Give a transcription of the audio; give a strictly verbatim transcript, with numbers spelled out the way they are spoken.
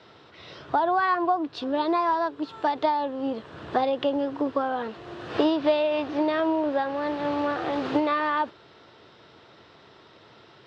warwara kuchimira naye wakakuchipatara Ruvira varekenge kupa vanhu ife tinamuza mwana na